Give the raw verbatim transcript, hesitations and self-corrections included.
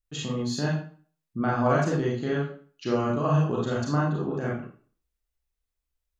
می‌نویسه مهارت بیکر جایگاه قدرتمند او در